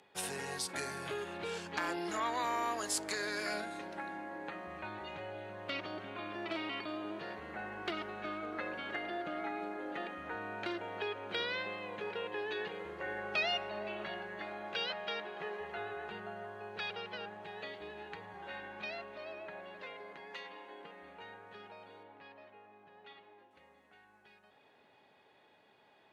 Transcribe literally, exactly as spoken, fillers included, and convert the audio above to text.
Feels good, I know it's good.